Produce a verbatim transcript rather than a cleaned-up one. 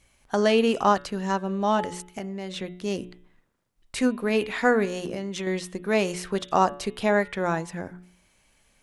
A lady ought to have a modest and measured gait. Too great hurry injures the grace which ought to characterize her.